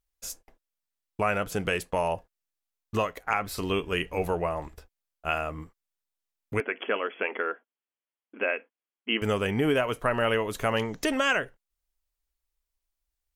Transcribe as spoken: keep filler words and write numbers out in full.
lineups in baseball, look absolutely overwhelmed um, with a killer sinker that, even though they knew that was primarily what was coming, didn't matter.